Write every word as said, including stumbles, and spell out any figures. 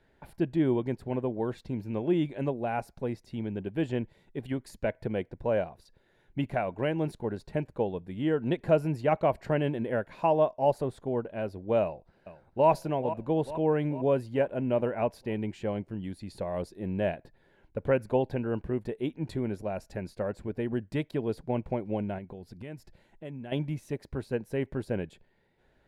have to do against one of the worst teams in the league and the last place team in the division if you expect to make the playoffs. Mikael Granlund scored his tenth goal of the year. Nick Cousins, Yakov Trenin, and Erik Haula also scored as well. Lost in all of the goal scoring was yet another outstanding showing from Juuse Saros in net. The Preds goaltender improved to eight and two in his last ten starts with a ridiculous one point one nine goals against and ninety-six percent save percentage.